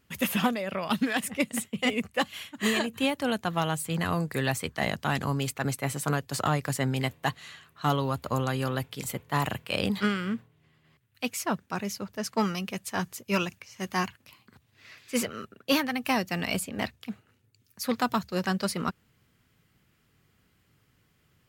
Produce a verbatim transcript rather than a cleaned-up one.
Otetaan eroa myöskin siitä. Niin, eli tietyllä tavalla siinä on kyllä sitä jotain omistamista. Ja sä sanoit tuossa aikaisemmin, että haluat olla jollekin se tärkein. Mm. Eikö se ole parisuhteessa kumminkin, että sä oot jollekin se tärkein? Siis ihan tämmöinen käytännön esimerkki. Sulla tapahtuu jotain tosi mak-